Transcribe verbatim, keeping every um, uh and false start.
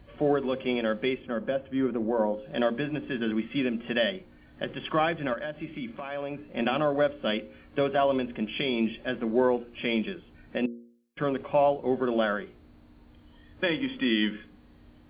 forward-looking and are based on our best view of the world and our businesses as we see them today. As described in our S E C filings and on our website, those elements can change as the world changes. And turn the call over to Larry. Thank you, Steve.